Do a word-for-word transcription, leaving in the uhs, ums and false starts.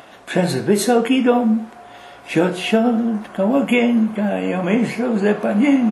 Przez wysoki dom, siot, siot, koło okienka, ja myślę, że panienka.